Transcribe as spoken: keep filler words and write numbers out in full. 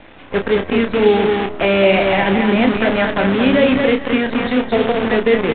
Eu preciso é, alimento para minha família e preciso de roupa para o meu bebê.